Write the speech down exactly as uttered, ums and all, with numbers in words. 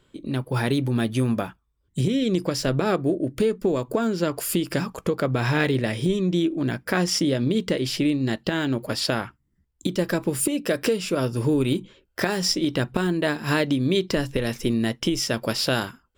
na kuharibu majumba. Hii ni kwa sababu upepo wa kwanza kufika kutoka bahari la Hindi una kasi ya mita ishirini na tano kwa saa. Itakapofika kesho adhuhuri, kasi itapanda hadi mita thelathini na tisa kwa saa.